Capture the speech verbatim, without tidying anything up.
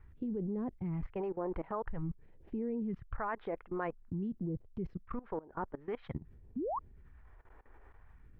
He would not ask anyone to help him, fearing his project might meet with disapproval and opposition.